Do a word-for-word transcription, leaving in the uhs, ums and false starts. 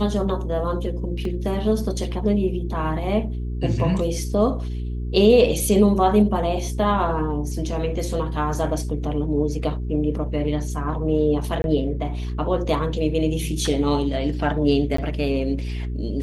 una giornata davanti al computer, sto cercando di evitare un po' Mhm. questo e se non vado in palestra, sinceramente sono a casa ad ascoltare la musica, quindi proprio a rilassarmi, a far niente. A volte anche mi viene difficile, no, il, il far niente perché